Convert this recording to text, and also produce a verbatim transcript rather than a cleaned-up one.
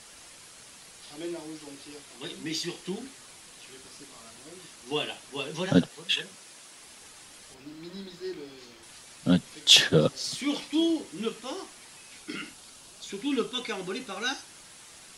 Ramène la rouge entière. Oui, mais surtout... Je vais passer par la rouge. Voilà, voilà, voilà. voilà. Pour minimiser le... Atcha. Surtout ne pas... Surtout ne pas caramboler par là.